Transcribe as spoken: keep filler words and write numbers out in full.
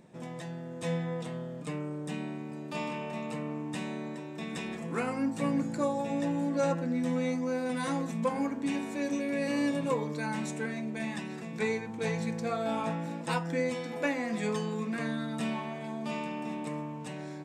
Running from the cold up in New England, I was born to be a fiddler in an old-time string band. Baby plays guitar, I picked the banjo now.